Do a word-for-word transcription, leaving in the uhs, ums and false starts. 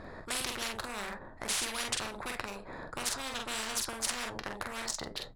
Lady Glencora, as she went on quickly, got hold of her husband's hand and caressed it.